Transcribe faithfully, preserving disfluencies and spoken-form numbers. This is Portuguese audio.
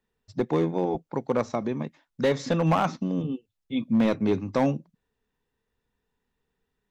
Depois eu vou procurar saber, mas deve ser no máximo uns cinco metros mesmo. Então,